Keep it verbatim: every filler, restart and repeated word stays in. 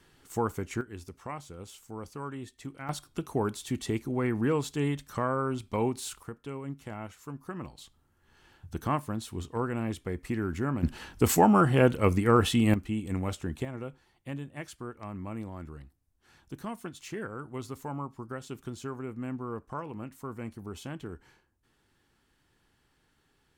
Forfeiture is the process for authorities to ask the courts to take away real estate, cars, boats, crypto, and cash from criminals. The conference was organized by Peter German, the former head of the R C M P in Western Canada and an expert on money laundering. The conference chair was the former Progressive Conservative Member of Parliament for Vancouver Centre,